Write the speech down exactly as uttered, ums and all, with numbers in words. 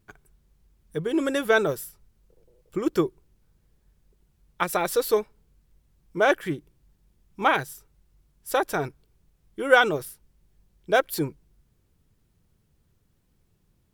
ebinom ne Venus, Pluto, asase so, Mercury, Mars, Saturn, Uranus, Neptune.